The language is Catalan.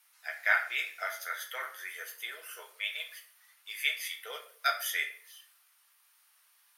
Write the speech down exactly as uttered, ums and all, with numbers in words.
En canvi, els trastorns digestius són mínims i fins i tot absents.